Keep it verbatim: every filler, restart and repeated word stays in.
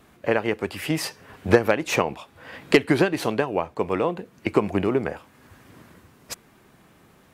est l'arrière-petit-fils d'un valet de chambre. Quelques-uns descendent d'un roi, comme Hollande et comme Bruno Le Maire.